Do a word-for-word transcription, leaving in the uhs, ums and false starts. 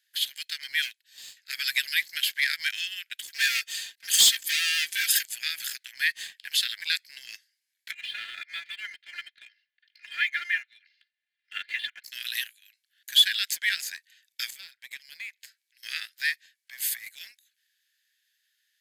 השכבות העממיות, אבל הגרמנית משפיעה מאוד בתחומי המחשבה והחברה וכדומה, למשל המילה תנועה. פירושה מעבר ממקום למקום. תנועה היא גם ארגון. מה הקשר בין תנועה לארגון? קשה להצביע על זה, אבל בגרמנית תנועה זה בוויגונג